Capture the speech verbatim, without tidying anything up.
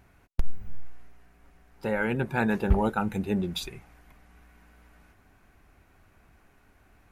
They are independent and work on contingency.